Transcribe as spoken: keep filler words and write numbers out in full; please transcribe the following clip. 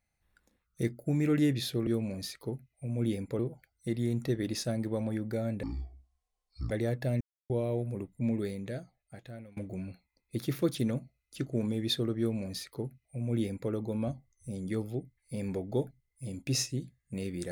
Ekkuumiro ly'ebisolo by'omu nsiko omuli empolo ery'Entebbe erisangibwa mu Uganda nga lyatandikibwawo mu lukumi lwenda ataano mu gumu. Ekifo kino kikuuma ebisolo by'omu nsiko omuli empologoma, enjovu, embogo, empisi n'ebirala.